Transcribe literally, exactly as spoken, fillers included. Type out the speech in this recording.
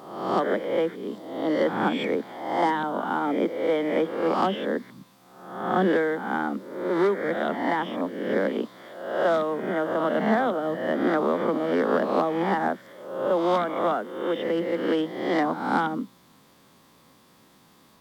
for safety in this country. Now, um, it's been basically ushered under um, the rubric of national security. So, you know, some of the parallels that, you know, we're familiar with, well, we have the war on drugs, which basically, you know, um,